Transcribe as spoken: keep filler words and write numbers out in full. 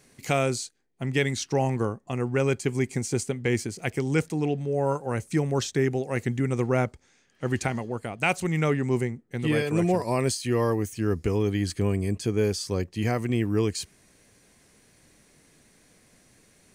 because I'm getting stronger on a relatively consistent basis. I can lift a little more, or I feel more stable, or I can do another rep every time I work out. That's when you know you're moving in the yeah, right direction. Yeah, and the more honest you are with your abilities going into this, like, do you have any real experience